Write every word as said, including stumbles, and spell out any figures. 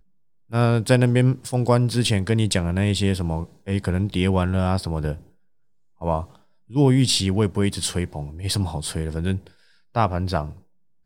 那在那边封关之前跟你讲的那一些什么，哎，可能跌完了啊什么的，好不好？如果预期我也不会一直吹捧，没什么好吹的，反正大盘涨，